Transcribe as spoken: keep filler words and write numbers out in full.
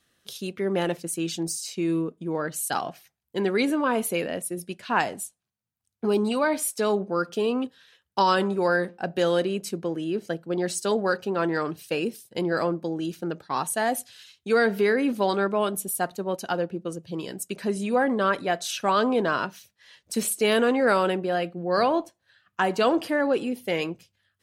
keep your manifestations to yourself. And the reason why I say this is because when you are still working on your ability to believe, like when you're still working on your own faith and your own belief in the process, you are very vulnerable and susceptible to other people's opinions because you are not yet strong enough to stand on your own and be like, world, I don't care what you think.